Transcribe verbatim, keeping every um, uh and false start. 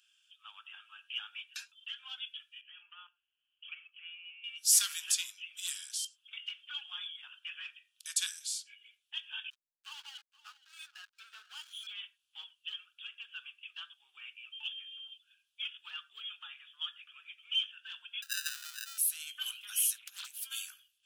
Seventeen, yes. It's still one year, isn't it? It is. Exactly. So I'm saying that in the one year of twenty seventeen that we were in office, if we are going by his logic, it means that within the same on a simple